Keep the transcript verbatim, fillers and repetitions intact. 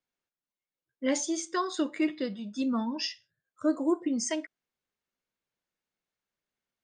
L'assistance au culte du dimanche regroupe une cinquantaine